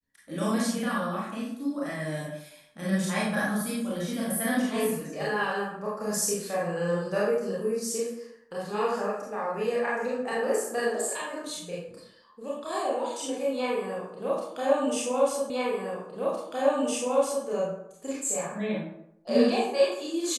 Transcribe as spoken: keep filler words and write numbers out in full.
اللي هو ماشي كده على راحته آآ أنا مش عارف بقى ده صيف والّا شتا، بس أنا مش عادي حاسة بُصّي، أنا أنا بافكّر الصيف فعلًا، أنا من درجة نزولي في الصيف أنا في مرّة خرجت بالعربية قاعدة جنب أنا بس ب بس قاعدة جنب الشباك، وفي القاهرة ما رُحتش مكان يعني أنا اللي هو في القاهرة والمشوار صد يعني أنا اللي هو في القاهرة والمشوار صد رد تِلت ساعة، تمام. آآ إمم. رجعت لقيت إيدي